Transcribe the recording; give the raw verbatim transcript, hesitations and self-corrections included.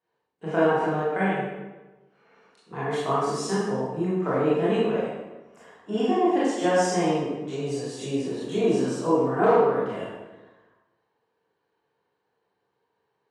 if I don't feel like praying? My response is simple. You pray anyway. Even if it's just saying Jesus, Jesus, Jesus over and over again.